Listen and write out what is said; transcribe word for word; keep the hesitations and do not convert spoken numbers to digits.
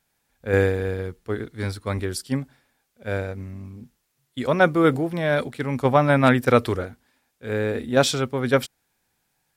w języku angielskim. I one były głównie ukierunkowane na literaturę. Ja szczerze powiedziawszy,